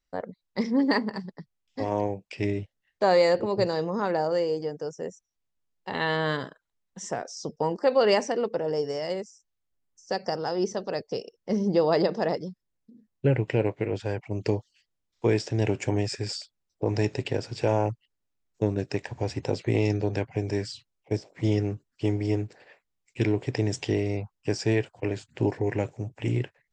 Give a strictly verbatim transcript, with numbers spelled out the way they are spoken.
Duerme. Ah, ok. Todavía como que no hemos hablado de ello, entonces, ah, o sea, supongo que podría hacerlo, pero la idea es sacar la visa para que yo vaya para allá. Claro, claro, pero o sea, de pronto puedes tener ocho meses donde te quedas allá, donde te capacitas bien, donde aprendes pues bien, bien, bien qué es lo que tienes que, que hacer, cuál es tu rol a cumplir.